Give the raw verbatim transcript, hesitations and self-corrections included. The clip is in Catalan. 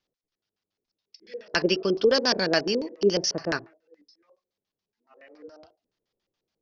Agricultura de regadiu i de secà.